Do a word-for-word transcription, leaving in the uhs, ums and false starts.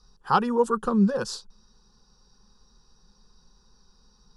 How do you overcome this?